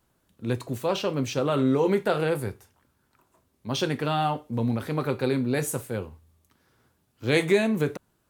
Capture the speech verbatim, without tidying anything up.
לתקופה שהממשלה לא מתערבת, מה שנקרא במונחים הכלכליים לספר. רייגן ו...